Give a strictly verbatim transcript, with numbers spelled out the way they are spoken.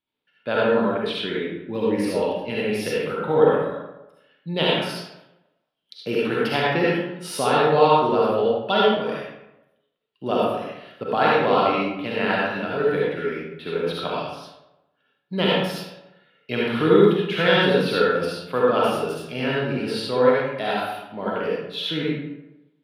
Better marketry will result in a safer corridor. Next, a protected sidewalk-level bikeway. Lovely. The bike lobby can add another victory to its cause. Next, improved transit service for buses and the historic F Market Street